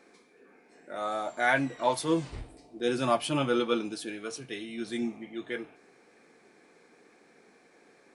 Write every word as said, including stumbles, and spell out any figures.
uh, and also there is an option available in this university using, you can